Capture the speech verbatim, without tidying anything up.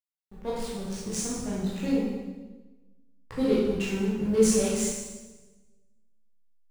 Thoughtfulness is sometimes true. Could it be true in this case?